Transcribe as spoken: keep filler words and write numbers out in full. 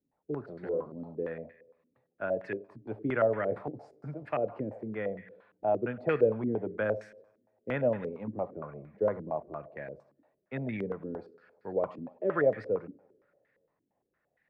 we'll explore one day uh, to, to defeat our rivals in the podcasting game. Uh, but until then, we are the best and only Improv Comedy Dragon Ball podcast in the universe. We're watching every episode